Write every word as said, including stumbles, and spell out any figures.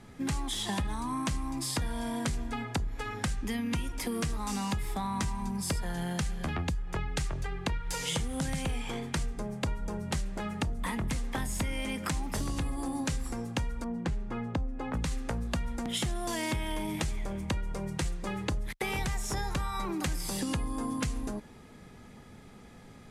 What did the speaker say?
Nonchalance, demi-tour en enfance. Jouer à dépasser les contours. Jouer, rire à se rendre sourd.